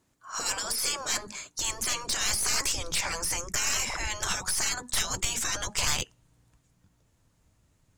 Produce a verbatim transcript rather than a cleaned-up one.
何老師問，現正在沙田長城街勸學生早啲返屋企